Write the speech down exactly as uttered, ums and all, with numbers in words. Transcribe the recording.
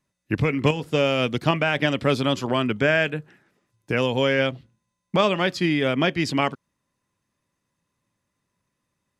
You're putting both uh, the comeback and the presidential run to bed. De La Hoya, well, there might be, uh, might be some opportunity.